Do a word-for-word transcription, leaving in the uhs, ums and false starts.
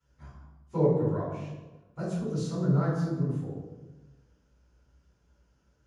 thought Gavroche. "That's what the summer nights are good for."